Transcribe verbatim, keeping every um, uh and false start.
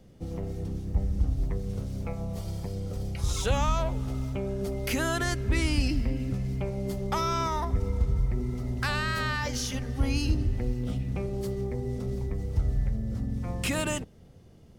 So could it be all I should reach? Could it